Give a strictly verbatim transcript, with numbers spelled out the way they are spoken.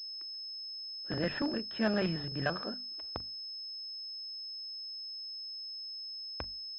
D acu akka ay zegleɣ?